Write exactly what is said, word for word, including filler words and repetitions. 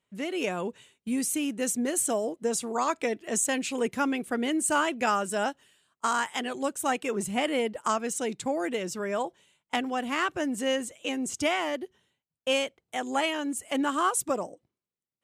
video, you see this missile, this rocket essentially coming from inside Gaza, uh, and it looks like it was headed, obviously, toward Israel. And what happens is, instead, it, it lands in the hospital.